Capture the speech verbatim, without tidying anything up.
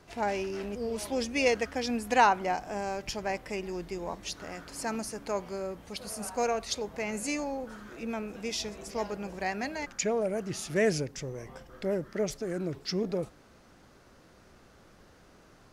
Pa i u službi je, da kažem, zdravlja čoveka i ljudi uopšte. Eto, samo sa tog, pošto sam skoro otišla u penziju, imam više slobodnog vremena. Pčela radi sve za čoveka. To je prosto jedno čudo.